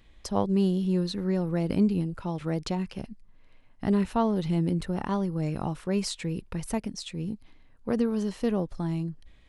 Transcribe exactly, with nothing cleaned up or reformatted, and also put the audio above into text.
told me he was a real Red Indian called Red Jacket, and I followed him into an alleyway off Race Street by Second Street, where there was a fiddle playing.